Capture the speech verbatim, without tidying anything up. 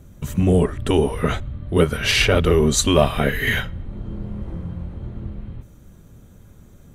of Mordor, where the shadows lie.